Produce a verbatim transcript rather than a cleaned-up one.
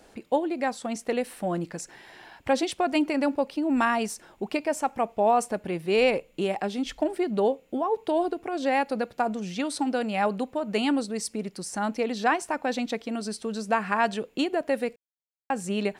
ou ligações telefônicas. Para a gente poder entender um pouquinho mais o que, que essa proposta prevê, a gente convidou o autor do projeto, o deputado Gilson Daniel, do Podemos do Espírito Santo, e ele já está com a gente aqui nos estúdios da rádio e da T V Brasília.